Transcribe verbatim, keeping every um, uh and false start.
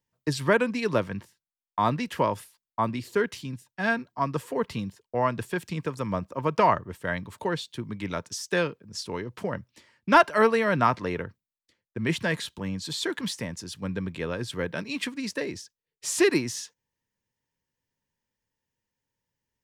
is read on the eleventh, on the twelfth, on the thirteenth, and on the fourteenth, or on the fifteenth of the month of Adar, referring, of course, to Megillat Esther in the story of Purim. Not earlier and not later. The Mishnah explains the circumstances when the Megillah is read on each of these days. Cities